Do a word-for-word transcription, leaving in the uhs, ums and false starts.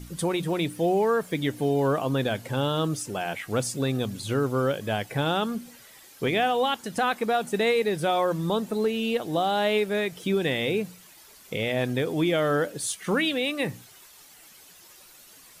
twenty twenty-four, figure four online dot com slash wrestling observer dot com. We got a lot to talk about today. It is our monthly live Q and A, and we are streaming